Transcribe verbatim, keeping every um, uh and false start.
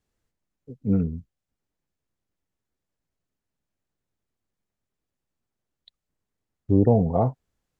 음. 그런가?